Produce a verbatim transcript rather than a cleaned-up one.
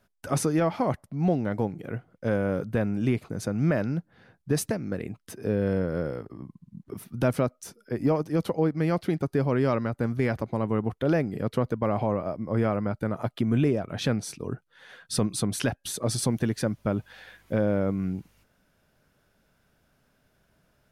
alltså jag har hört många gånger uh, den liknelsen, men det stämmer inte. Uh, därför att jag, jag tror, men jag tror inte att det har att göra med att den vet att man har varit borta länge. Jag tror att det bara har att göra med att den ackumulerar känslor som, som släpps. Alltså som till exempel um,